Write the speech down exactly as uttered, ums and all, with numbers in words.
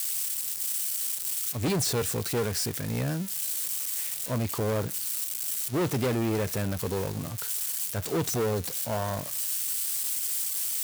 A windsurf volt kérlek szépen ilyen, amikor volt egy előélete ennek a dolognak. Tehát ott volt a